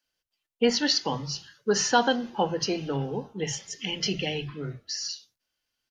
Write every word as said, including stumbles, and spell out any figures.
His response was Southern Poverty Law lists anti-gay groups.